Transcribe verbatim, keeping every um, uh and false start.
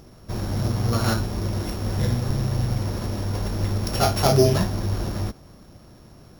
นะฮะคาบูไหม